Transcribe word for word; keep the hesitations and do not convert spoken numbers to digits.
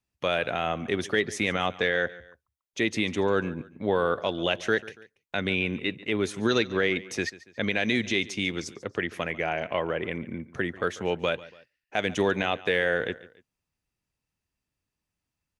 but um, it was great to see him out there. J T and Jordan were electric. I mean, it, it was really great to, I mean, I knew J T was a pretty funny guy already and, and pretty personable, but having Jordan out there, it,